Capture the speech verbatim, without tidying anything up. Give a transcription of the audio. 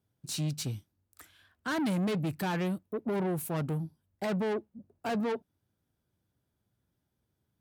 iche iche. A na-emebikarị ụkpụrụ ụfọdụ ebe ebe